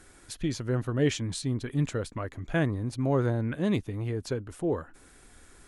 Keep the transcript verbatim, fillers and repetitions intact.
This piece of information seemed to interest my companions more than anything he had said before.